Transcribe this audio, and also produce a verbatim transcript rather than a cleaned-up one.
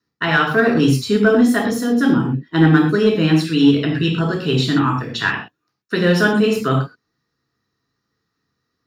I offer at least two bonus episodes a month and a monthly advanced read and pre-publication author chat. For those on Facebook,